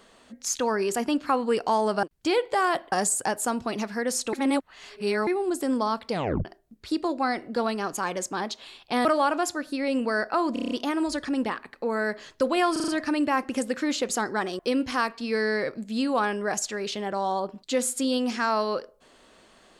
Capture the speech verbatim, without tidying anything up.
stories. I think probably all of us did that. Us at some point have heard a story. And everyone was in lockdown. People weren't going outside as much. And what a lot of us were hearing were, oh, the, the animals are coming back, or the whales are coming back because the cruise ships aren't running. Impact your view on restoration at all. Just seeing how